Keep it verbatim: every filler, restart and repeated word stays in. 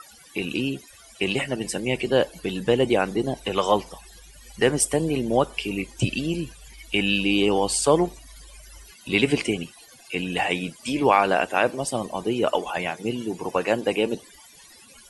الايه اللي احنا بنسميها كده بالبلدي عندنا الغلطة. ده مستني الموكل التقيل اللي يوصله لليفل تاني، اللي هيديله على اتعاب مثلا قضية او هيعمل له بروباجندا جامد